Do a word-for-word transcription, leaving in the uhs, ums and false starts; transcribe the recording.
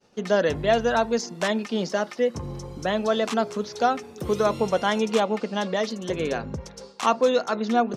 की दर है। ब्याज दर आपके बैंक के हिसाब से बैंक वाले अपना खुद का खुद आपको बताएंगे कि आपको कितना ब्याज लगेगा। आपको अब इसमें आप